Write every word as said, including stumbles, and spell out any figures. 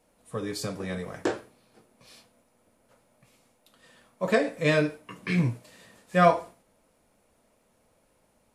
for the assembly anyway. Okay, and now